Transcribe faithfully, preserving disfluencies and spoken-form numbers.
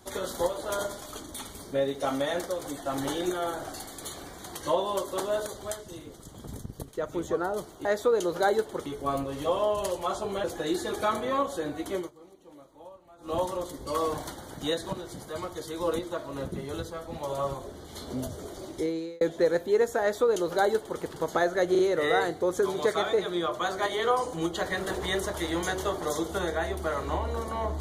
Otras cosas, medicamentos, vitaminas, todo, todo eso pues. Y, ¿te ha funcionado? Eso de los gallos, porque y cuando yo más o menos te hice el cambio, sentí que me fue mucho mejor, más logros y todo. Y es con el sistema que sigo ahorita, con el que yo les he acomodado. Eh, te refieres a eso de los gallos porque tu papá es gallero, ¿verdad? Eh, Entonces mucha gente... que mi papá es gallero, mucha gente piensa que yo meto producto de gallo, pero no, no, no.